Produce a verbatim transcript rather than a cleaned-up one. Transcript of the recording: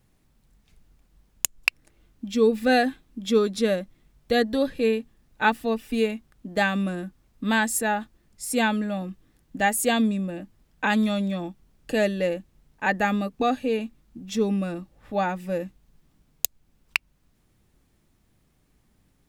Dzo ve, dzodze, dedoxɛ, afɔfia, dame, masa, siamlɔm, dasiamime, anyɔnyɔ, kele, adamekpɔxɛ, dzome, ƒoave.